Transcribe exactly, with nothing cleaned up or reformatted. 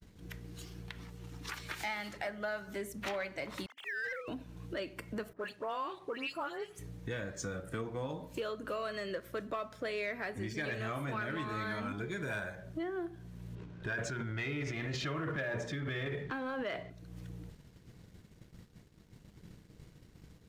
And I love this board that he, like the football, what do you call it? Yeah, it's a field goal. Field goal, and then the football player has his uniform on. He's got a helmet and everything on. on. Look at that. Yeah. That's amazing. And his shoulder pads too, babe. I love it.